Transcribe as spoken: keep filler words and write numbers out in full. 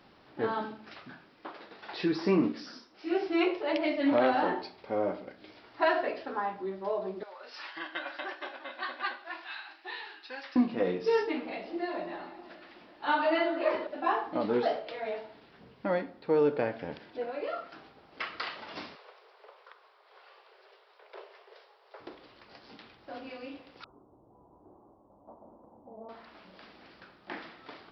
Um, two sinks. Two sinks, a his and her. Perfect, perfect. Perfect for my revolving doors. Just in case. Just in case, you never know. Um, and then, yeah, the bathroom, oh, there's... toilet area. Alright, toilet back there. There we go. So here we